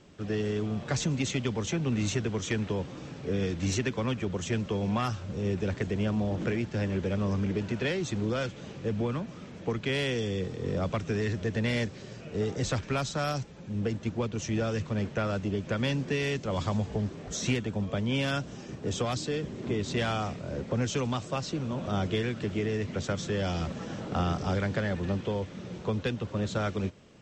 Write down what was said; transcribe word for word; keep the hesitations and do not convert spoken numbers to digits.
De un, casi un dieciocho por ciento, un diecisiete por ciento, eh, diecisiete coma ocho por ciento más eh, de las que teníamos previstas en el verano dos mil veintitrés, y sin duda es, es bueno porque eh, aparte de, de tener eh, esas plazas, veinticuatro ciudades conectadas directamente, trabajamos con siete compañías, eso hace que sea eh, ponérselo más fácil, ¿no?, a aquel que quiere desplazarse a, a, a Gran Canaria. Por lo tanto, contentos con esa conexión.